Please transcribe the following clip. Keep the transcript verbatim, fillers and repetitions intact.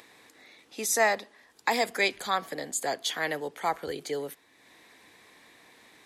He said, "I have great confidence that China will properly deal with